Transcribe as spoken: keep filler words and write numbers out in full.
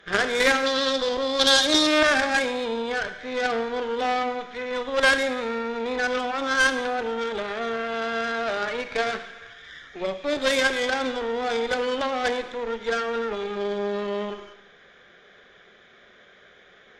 هل ينظرون إلا أن يأتيهم الله في ظلل من الغمام والملائكة وقضي الأمر وإلى الله ترجع الأمور.